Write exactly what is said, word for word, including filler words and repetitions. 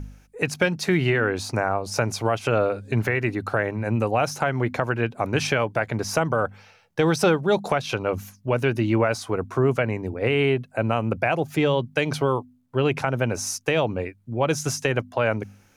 It's been two years now since Russia invaded Ukraine, and the last time we covered it on this show back in December, there was a real question of whether the U S would approve any new aid, and on the battlefield, things were really kind of in a stalemate. What is the state of play on the